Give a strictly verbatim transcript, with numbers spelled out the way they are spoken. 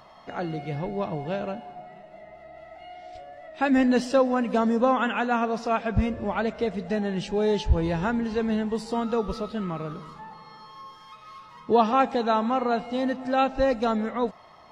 يعلقه هو أو غيره. همهن السون قام يضوعن على هذا صاحبهن وعلى كيف الدنن شوي شوي هم لزمهن بالصندة وبصوتهن مرة له. وهكذا مرة اثنين ثلاثة قام يعوف